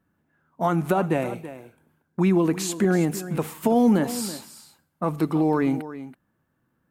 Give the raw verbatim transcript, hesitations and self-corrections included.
On the day, we will experience the fullness of the glory